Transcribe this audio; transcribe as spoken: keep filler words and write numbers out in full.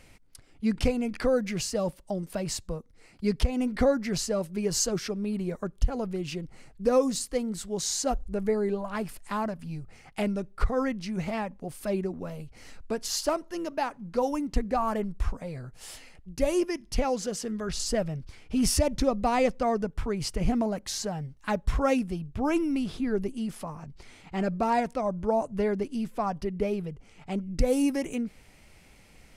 You can't encourage yourself on Facebook. You can't encourage yourself via social media or television. Those things will suck the very life out of you, and the courage you had will fade away. But something about going to God in prayer. David tells us in verse seven, he said to Abiathar the priest, Ahimelech's son, I pray thee, bring me here the ephod. And Abiathar brought there the ephod to David. And David in